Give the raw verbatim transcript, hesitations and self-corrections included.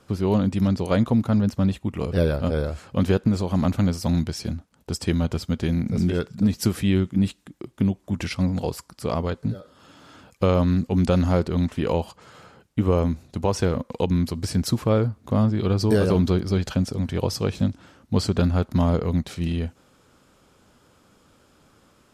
Diskussion, in die man so reinkommen kann, wenn es mal nicht gut läuft. Ja, ja, ja, ja. Und wir hatten das auch am Anfang der Saison ein bisschen, das Thema, das mit den das nicht, wir, nicht so viel, nicht genug gute Chancen rauszuarbeiten, ja. ähm, um dann halt irgendwie auch über, du brauchst ja um so ein bisschen Zufall quasi oder so, ja, also ja. um so, solche Trends irgendwie rauszurechnen, musst du dann halt mal irgendwie